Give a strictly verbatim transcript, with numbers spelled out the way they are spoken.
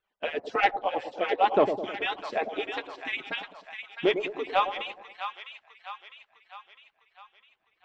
uh, track of a lot of emails and email data. Maybe you could help me.